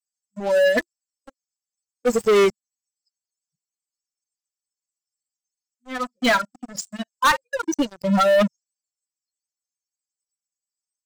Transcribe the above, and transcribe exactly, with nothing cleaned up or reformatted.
more physically. Yeah, yeah, I think I'll just leave it to her.